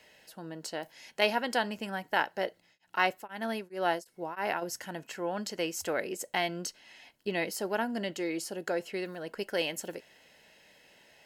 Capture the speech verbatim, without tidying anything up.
woman to, they haven't done anything like that, but I finally realized why I was kind of drawn to these stories. And, you know, so what I'm going to do is sort of go through them really quickly and sort of